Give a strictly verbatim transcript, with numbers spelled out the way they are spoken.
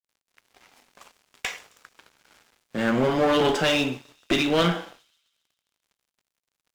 And one more little tiny bitty one.